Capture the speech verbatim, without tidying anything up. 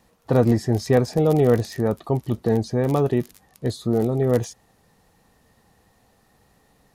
Tras licenciarse en la Universidad Complutense de Madrid, estudió en la Universidad